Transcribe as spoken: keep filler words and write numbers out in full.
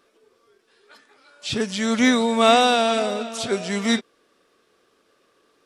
چجوری اومد چجوری